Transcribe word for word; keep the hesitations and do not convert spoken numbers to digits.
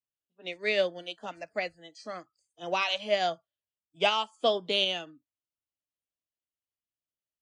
keeping it real when it comes to President Trump. And why the hell y'all so damn